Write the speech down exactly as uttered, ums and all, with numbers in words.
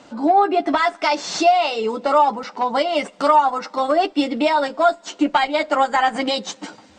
Губит вас Кощей, утробушку вы, кровушку вы, під белые косточки по ветру заразмечет.